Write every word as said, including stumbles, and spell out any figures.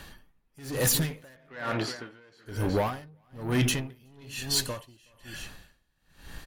His ethnic background is diverse with Hawaiian, Norwegian, English, Scottish,